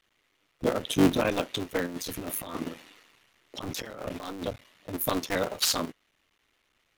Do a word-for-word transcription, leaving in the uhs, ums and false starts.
There are two dialectal variants of Nafami, Pantera of Banda and Frontera of Sam.